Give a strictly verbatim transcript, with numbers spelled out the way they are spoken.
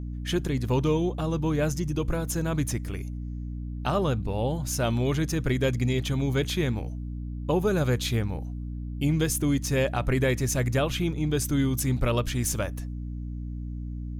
šetriť vodou alebo jazdiť do práce na bicykli. Alebo sa môžete pridať k niečomu väčšiemu. Oveľa väčšiemu. Investujte a pridajte sa k ďalším investujúcim pre lepší svet.